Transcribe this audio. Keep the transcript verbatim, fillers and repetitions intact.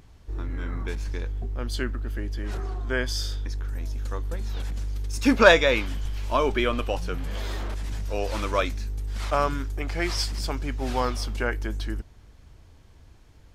I'm Moon Biscuit. I'm Super Graffiti. This is Crazy Frog Racer. It's a two-player game. I will be on the bottom. Or on the right. Um, in case some people weren't subjected to the